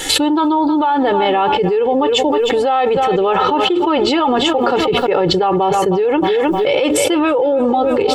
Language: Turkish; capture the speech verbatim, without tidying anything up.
Suyunda ne olduğunu ben de merak ediyorum ama çok güzel bir tadı var. Hafif acı ama çok hafif bir acıdan bahsediyorum. Etsi ve o